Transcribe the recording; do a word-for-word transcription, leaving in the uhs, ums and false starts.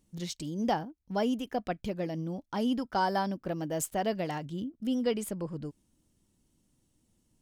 ದೃಷ್ಟಿಯಿಂದ ವೈದಿಕ ಪಠ್ಯಗಳನ್ನು ಐದು ಕಾಲಾನುಕ್ರಮದ ಸ್ತರಗಳಾಗಿ ವಿಂಗಡಿಸಬಹುದು.